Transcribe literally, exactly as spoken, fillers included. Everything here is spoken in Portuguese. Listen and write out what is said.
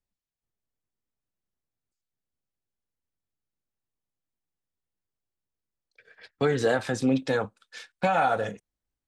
Pois é, faz muito tempo. Cara,